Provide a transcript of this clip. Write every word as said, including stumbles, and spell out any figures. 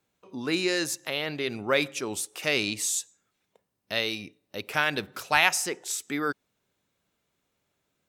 Leah's and in Rachel's case, a, a kind of classic spiritual